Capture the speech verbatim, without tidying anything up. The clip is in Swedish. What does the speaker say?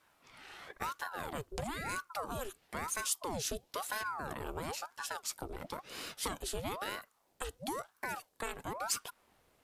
Utan ordet bryt och orkmassa står sjuttiofem år och var sjuttionio komma. Så, så det är att du orkar och du ska